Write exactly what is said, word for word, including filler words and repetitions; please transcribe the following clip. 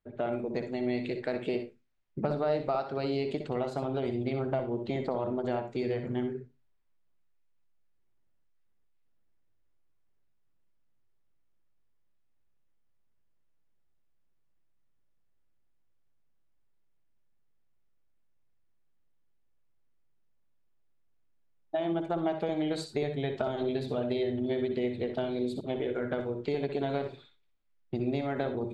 पाकिस्तान को देखने में एक एक करके। बस भाई बात वही है कि थोड़ा सा मतलब हिंदी में डब होती है तो और मजा आती है देखने में। नहीं मतलब मैं तो इंग्लिश देख लेता हूँ, इंग्लिश वाली एनिमे भी देख लेता हूँ, इंग्लिश में भी अगर डब होती है, लेकिन अगर हिंदी में डब होती